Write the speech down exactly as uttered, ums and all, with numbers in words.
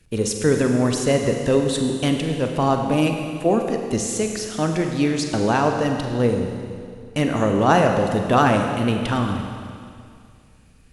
It is furthermore said that those who enter the fog bank forfeit the six hundred years allowed them to live, and are liable to die at any time.